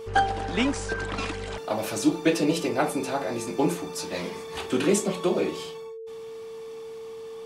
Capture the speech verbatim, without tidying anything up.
Links. Aber versuch bitte nicht den ganzen Tag an diesen Unfug zu denken. Du drehst noch durch.